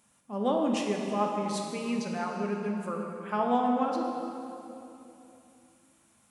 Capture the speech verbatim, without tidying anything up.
Alone she had fought these fiends and outwitted them for how long was it?